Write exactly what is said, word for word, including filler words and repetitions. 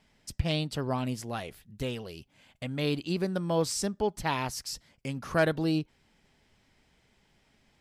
pain to Ronnie's life daily and made even the most simple tasks incredibly